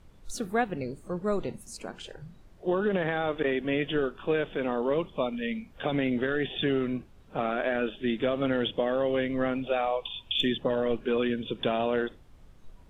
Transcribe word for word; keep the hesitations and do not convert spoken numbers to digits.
So revenue for road infrastructure. We're going to have a major cliff in our road funding coming very soon uh, as the governor's borrowing runs out. She's borrowed billions of dollars.